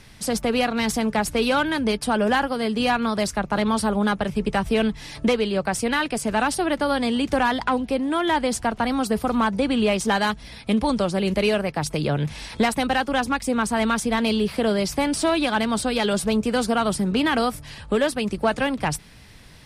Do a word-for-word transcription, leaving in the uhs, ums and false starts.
Este viernes en Castellón. De hecho, a lo largo del día no descartaremos alguna precipitación débil y ocasional que se dará sobre todo en el litoral, aunque no la descartaremos de forma débil y aislada en puntos del interior de Castellón. Las temperaturas máximas además irán en ligero descenso. Llegaremos hoy a los veintidós grados en Vinaroz o los veinticuatro en Castellón.